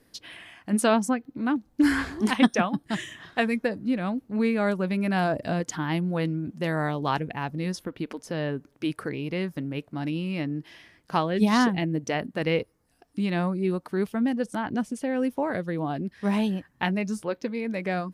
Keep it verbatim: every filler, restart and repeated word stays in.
And so I was like, no, I don't. I think that, you know, we are living in a, a time when there are a lot of avenues for people to be creative and make money, and college yeah. and the debt that it, you know, you accrue from it, it's not necessarily for everyone. Right. And they just looked at me and they go,